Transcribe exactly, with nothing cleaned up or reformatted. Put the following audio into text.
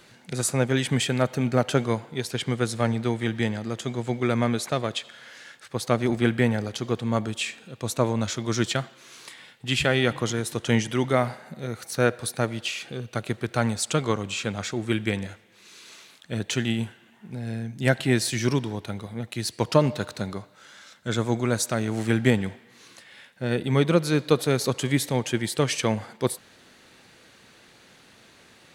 zastanawialiśmy się nad tym, dlaczego jesteśmy wezwani do uwielbienia, dlaczego w ogóle mamy stawać w postawie uwielbienia, dlaczego to ma być postawą naszego życia. Dzisiaj, jako że jest to część druga, chcę postawić takie pytanie, z czego rodzi się nasze uwielbienie, czyli jakie jest źródło tego, jaki jest początek tego, że w ogóle staję w uwielbieniu. I moi drodzy, to co jest oczywistą oczywistością,